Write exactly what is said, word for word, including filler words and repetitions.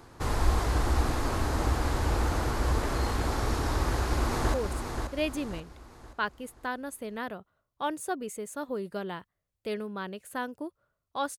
regiment Pakistan ସେନାର ଅଂଶବିଶେଷ ହୋଇଗଲା, ତେଣୁ ମାନେକ୍‌ଶାଙ୍କୁ